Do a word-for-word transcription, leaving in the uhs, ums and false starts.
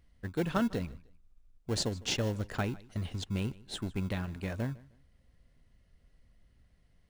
For good hunting, whistled Chill the Kite and his mate, swooping down together.